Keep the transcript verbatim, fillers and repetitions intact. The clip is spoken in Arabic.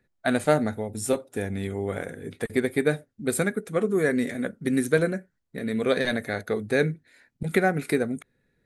انا فاهمك، هو بالظبط يعني هو انت كده كده، بس انا كنت برضو يعني انا بالنسبه لي انا يعني من رايي انا ك- كقدام ممكن اعمل كده. ممكن